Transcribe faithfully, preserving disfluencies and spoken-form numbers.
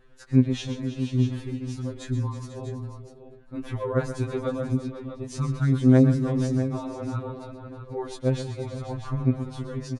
Its condition is usually feeds about two months old. Until arrested development, it sometimes remains low in an adult, or especially if it's all prone for this reason.